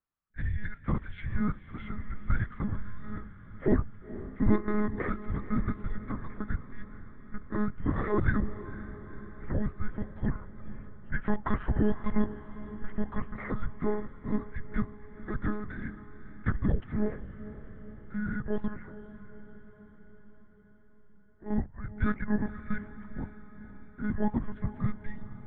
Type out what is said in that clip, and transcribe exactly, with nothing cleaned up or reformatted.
هي استراتيجيات فشل مما يكسب الحر، سواء محاسبة الناس اللي بتحاول الفوز بيفكر بيفكر في مواطنة، بيفكر في الحل بتاع الدنيا مكاني تبدأ بصراحة معظم الحروب اه عندي أكيد معظم السيف معظم المسلسلات دي